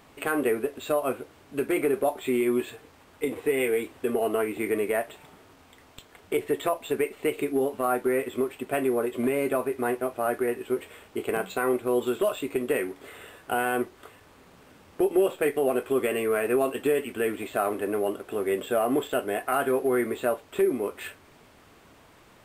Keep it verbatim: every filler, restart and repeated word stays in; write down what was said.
You can do that. Sort of, the bigger the box you use, in theory, the more noise you're going to get. If the top's a bit thick, it won't vibrate as much. Depending on what it's made of, it might not vibrate as much. You can add sound holes. There's lots you can do. Um, but most people want a plug anyway. They want a dirty bluesy sound and they want a plug in. So I must admit, I don't worry myself too much